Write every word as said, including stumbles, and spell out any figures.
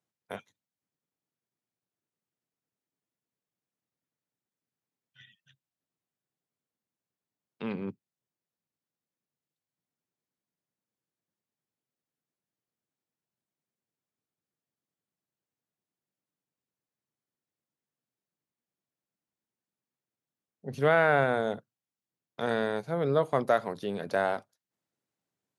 ครับ อือฮึ ผมคิดว่า อ่า ถ้าเป็นโลกความตายของจริงอาจจะ